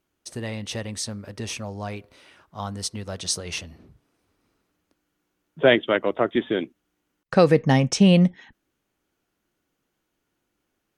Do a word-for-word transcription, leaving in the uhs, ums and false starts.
today and shedding some additional light on this new legislation. Thanks, Michael. Talk to you soon. COVID nineteen